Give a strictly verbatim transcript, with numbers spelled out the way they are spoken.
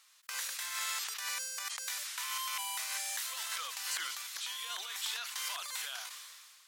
Welcome to the G L H F Podcast.